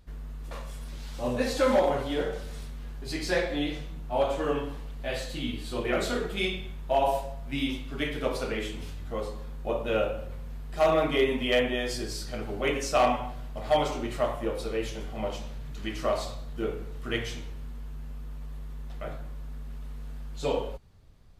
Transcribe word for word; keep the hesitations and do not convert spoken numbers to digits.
Now this term over here is exactly our term S T, so the uncertainty of the predicted observation, because what the Kalman gate in the end is, is kind of a weighted sum on how much do we trust the observation and how much do we trust the prediction, right? So